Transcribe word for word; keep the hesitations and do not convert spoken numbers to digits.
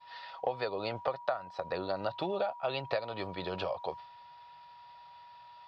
ovvero l'importanza della natura all'interno di un videogioco.